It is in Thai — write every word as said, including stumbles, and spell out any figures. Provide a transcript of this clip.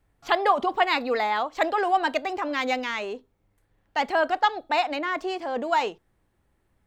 ฉันดุทุกแผนกอยู่แล้วฉันก็รู้ว่ามาร์เก็ตติ้งทำงานยังไงแต่เธอก็ต้องเป๊ะในหน้าที่เธอด้วย